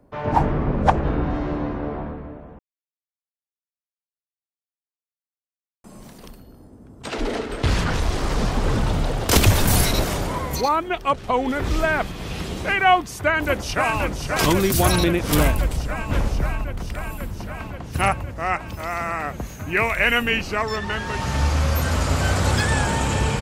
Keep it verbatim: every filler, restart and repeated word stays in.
One opponent left. They don't stand a chance. Only one minute left. Your enemy shall remember you.